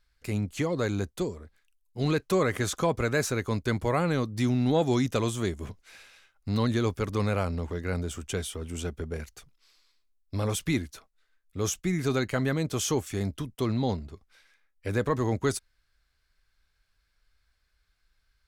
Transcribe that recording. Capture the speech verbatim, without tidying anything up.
che inchioda il lettore. Un lettore che scopre d'essere contemporaneo di un nuovo Italo Svevo. Non glielo perdoneranno quel grande successo a Giuseppe Berto. Ma lo spirito, lo spirito del cambiamento soffia in tutto il mondo. Ed è proprio con questo